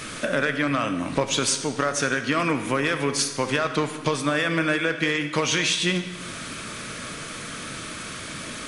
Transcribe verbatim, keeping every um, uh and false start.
regionalną. Poprzez współpracę regionów, województw, powiatów poznajemy najlepiej korzyści